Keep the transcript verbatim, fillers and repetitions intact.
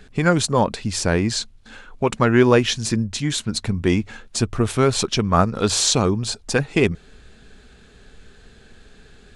He knows not, he says, what my relations' inducements can be to prefer such a man as Solmes to him.